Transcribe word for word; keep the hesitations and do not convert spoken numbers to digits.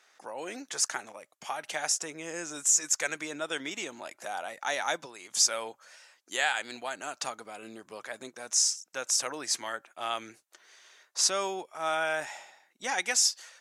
growing, just kind of like podcasting is. It's it's going to be another medium like that, I, I, I believe. So, yeah, I mean, why not talk about it in your book? I think that's that's totally smart. Um, so, uh, yeah, I guess